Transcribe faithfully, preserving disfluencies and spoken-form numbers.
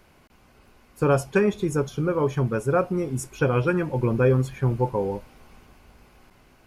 "Coraz częściej zatrzymywał się bezradnie i z przerażeniem oglądając się wokoło."